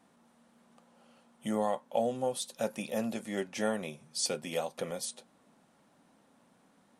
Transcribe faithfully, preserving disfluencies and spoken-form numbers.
"You are almost at the end of your journey," said the alchemist.